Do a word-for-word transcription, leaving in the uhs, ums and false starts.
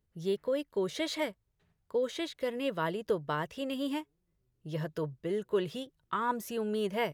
ये कोई कोशिश है? कोशिश करने वाली तो बात ही नहीं है। यह तो बिल्कुल ही आम सी उम्मीद है।